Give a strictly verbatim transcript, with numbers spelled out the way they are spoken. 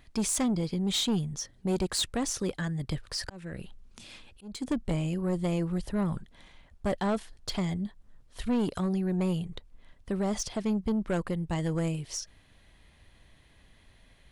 descended in machines made expressly on the discovery into the bay where they were thrown, but of ten, three only remained, the rest having been broken by the waves.